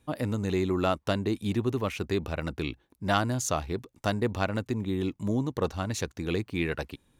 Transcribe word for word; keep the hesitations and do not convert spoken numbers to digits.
എന്ന നിലയിലുള്ള തന്റെ ഇരുപത് വർഷത്തെ ഭരണത്തിൽ നാനാ സാഹേബ് തന്റെ ഭരണത്തിൻ കീഴിൽ മൂന്ന് പ്രധാന ശക്തികളെ കീഴടക്കി.